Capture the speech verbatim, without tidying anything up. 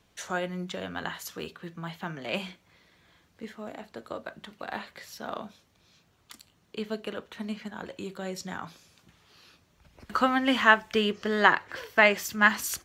try and enjoy my last week with my family before I have to go back to work. So if I get up to anything, I'll let you guys know. I currently have the black face mask